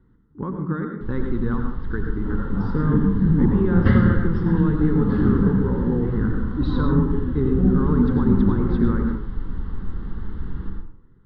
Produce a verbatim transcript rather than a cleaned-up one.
Welcome, Craig. Thank you, Dale. It's great to be here. So maybe uh, start out with us a little idea what's your overall role here. So in early twenty twenty-two, I